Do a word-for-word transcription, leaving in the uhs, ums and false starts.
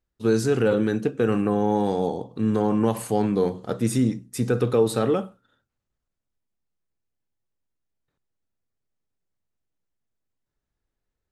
veces realmente, pero no, no, no a fondo. ¿A ti sí, sí te ha tocado usarla?